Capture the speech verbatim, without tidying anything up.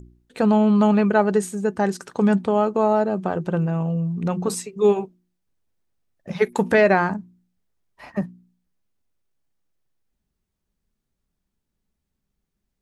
Porque eu não, não lembrava desses detalhes que tu comentou agora, Bárbara. Não, não consigo recuperar.